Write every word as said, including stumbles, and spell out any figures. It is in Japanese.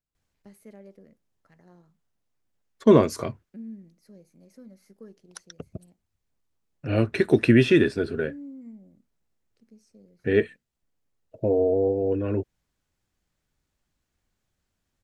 罰せられるから、そうなんですか？うん、そうですね。そういうのすごい厳しいですね。あ、結構厳しいですね、それ。うん、厳しいです。え、おー、なるほど。